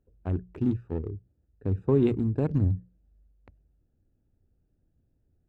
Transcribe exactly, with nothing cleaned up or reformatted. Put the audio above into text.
al klifoj, kaj foje interne.